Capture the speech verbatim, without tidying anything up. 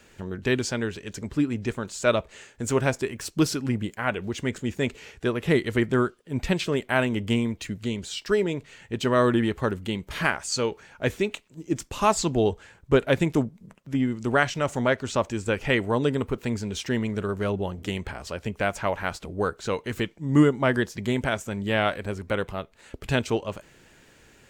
data centers, it's a completely different setup, and so it has to explicitly be added, which makes me think that, like, hey, if they're intentionally adding a game to game streaming, it should already be a part of Game Pass. So I think it's possible, but I think the the the rationale for Microsoft is that, hey, we're only going to put things into streaming that are available on Game Pass. I think that's how it has to work. So if it migrates to Game Pass, then yeah, it has a better pot- potential of